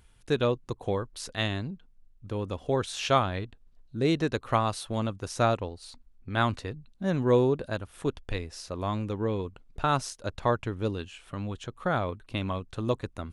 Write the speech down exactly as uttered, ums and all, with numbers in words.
lifted out the corpse and, though the horse shied, laid it across one of the saddles, mounted, and rode at a foot pace along the road, past a Tartar village from which a crowd came out to look at them.